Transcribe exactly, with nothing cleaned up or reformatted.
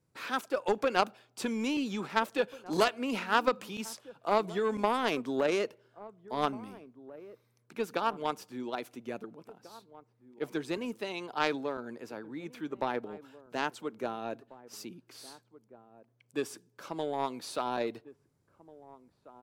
have to open up to me. You have to let me have a piece of your mind. Lay it on me. Because God wants to do life together with us. If there's anything I learn as I read through the Bible, that's what God seeks. This come alongside